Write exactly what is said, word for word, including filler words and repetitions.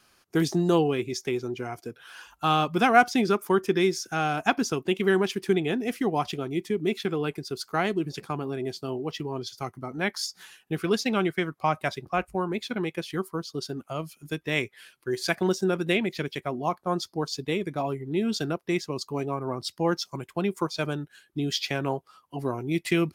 There's no way he stays undrafted. Uh, but that wraps things up for today's uh, episode. Thank you very much for tuning in. If you're watching on YouTube, make sure to like and subscribe. Leave us a comment letting us know what you want us to talk about next. And if you're listening on your favorite podcasting platform, make sure to make us your first listen of the day. For your second listen of the day, make sure to check out Locked On Sports Today. They got all your news and updates about what's going on around sports on a twenty-four seven news channel over on YouTube.